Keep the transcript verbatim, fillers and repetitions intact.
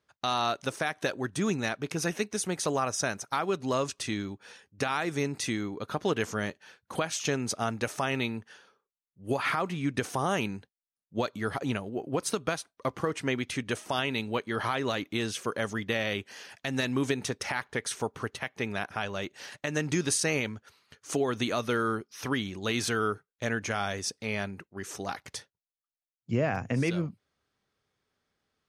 uh, the fact that we're doing that, because I think this makes a lot of sense. I would love to dive into a couple of different questions on defining wh- how do you define what your, you know, what's the best approach maybe to defining what your highlight is for every day, and then move into tactics for protecting that highlight, and then do the same for the other three: laser, energize, and reflect. Yeah. And maybe, so.